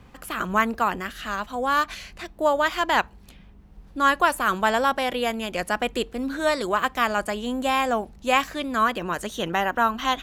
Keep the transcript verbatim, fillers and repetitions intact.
สามวันก่อนนะคะเพราะว่าถ้ากลัวว่าถ้าแบบน้อยกว่าสามวันแล้วเราไปเรียนเนี่ยเดี๋ยวจะไปติดเพื่อนๆหรือว่าอาการเราจะยิ่งแย่ลงแย่ขึ้นเนาะเดี๋ยวหมอจะเขียนใบรับรองแพทย์